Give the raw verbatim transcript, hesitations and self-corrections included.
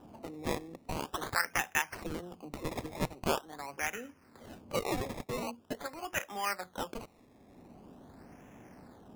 And then uh, to start that vaccine, in case you haven't gotten it already, it is still, it's a little bit more of a focus